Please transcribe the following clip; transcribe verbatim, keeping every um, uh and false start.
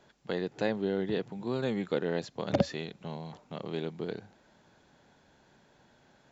by the time we already at Punggol then we got the response say no not available